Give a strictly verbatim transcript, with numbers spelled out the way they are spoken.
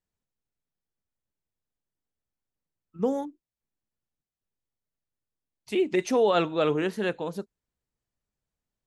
No, sí, de hecho, a los judíos se les conoce